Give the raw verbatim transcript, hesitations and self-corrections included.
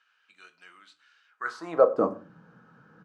Good news. Receive up to